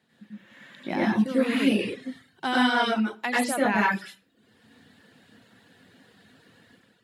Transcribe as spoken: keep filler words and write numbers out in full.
Yeah, yeah you're right. Um, I just got back